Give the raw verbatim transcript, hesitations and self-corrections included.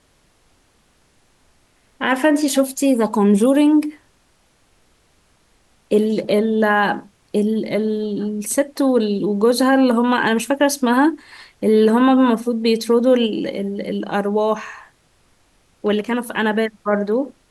عارفة انتي شفتي ذا كونجورينج؟ ال ال ال الست وال- وجوزها اللي هما انا مش فاكرة اسمها، اللي هما المفروض بيطردوا ال ال الارواح، واللي كانوا في انابيل برضو.